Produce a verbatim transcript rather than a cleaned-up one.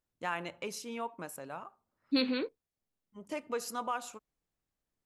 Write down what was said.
Yani eşin yok mesela. Hı hı. Tek başına başvur.